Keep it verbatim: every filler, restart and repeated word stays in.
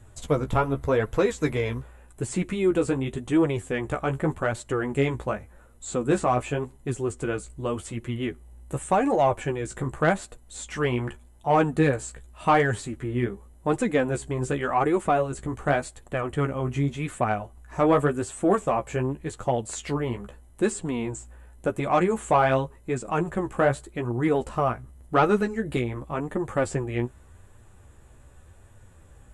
So by the time the player plays the game, the C P U doesn't need to do anything to uncompress during gameplay, so this option is listed as low C P U. The final option is compressed, streamed, on disk, higher C P U. Once again, this means that your audio file is compressed down to an O G G file. However, this fourth option is called streamed. This means that the audio file is uncompressed in real time, rather than your game uncompressing the